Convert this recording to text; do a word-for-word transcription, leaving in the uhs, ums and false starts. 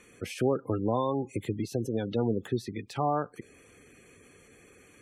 or short or long. It could be something I've done with acoustic guitar.